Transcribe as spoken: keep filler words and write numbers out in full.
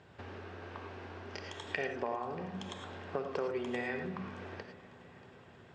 Em bón, auto rename